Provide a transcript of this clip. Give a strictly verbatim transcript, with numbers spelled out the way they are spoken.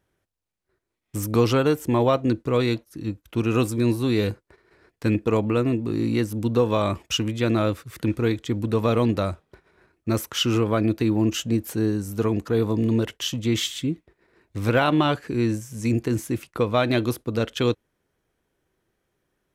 Zgorzelec ma ładny projekt, który rozwiązuje ten problem. Jest budowa, przewidziana w tym projekcie budowa ronda na skrzyżowaniu tej łącznicy z drogą krajową numer trzydzieści w ramach zintensyfikowania gospodarczego